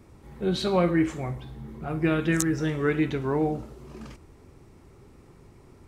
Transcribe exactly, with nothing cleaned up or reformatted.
And so I reformed. I've got everything ready to roll.